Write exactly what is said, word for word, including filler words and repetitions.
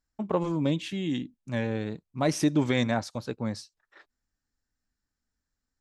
Então, provavelmente, é, mais cedo vem, né, as consequências.